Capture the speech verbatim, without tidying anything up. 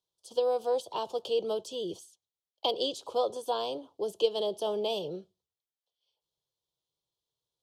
to the reverse applique motifs, and each quilt design was given its own name.